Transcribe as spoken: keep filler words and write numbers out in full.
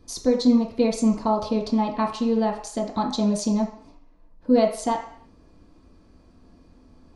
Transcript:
Spurgeon Macpherson called here tonight after you left, said Aunt Jamesina, who had sat